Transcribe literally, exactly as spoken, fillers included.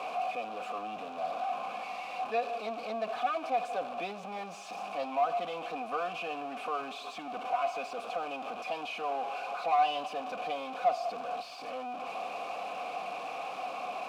Thank you for reading that. The, in, in the context of business and marketing, conversion refers to the process of turning potential clients into paying customers. And